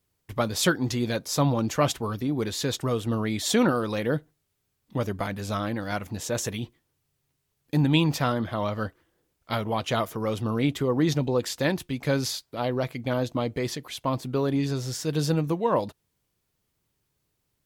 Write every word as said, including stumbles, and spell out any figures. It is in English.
by the certainty that someone trustworthy would assist Rose-Marie sooner or later, whether by design or out of necessity. In the meantime, however, I would watch out for Rose-Marie to a reasonable extent because I recognized my basic responsibilities as a citizen of the world.